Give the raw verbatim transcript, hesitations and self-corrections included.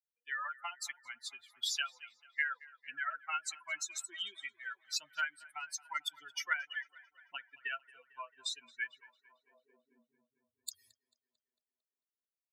There are consequences for selling heroin, and there are consequences for using heroin. Sometimes the consequences are tragic, like the death of uh, this individual.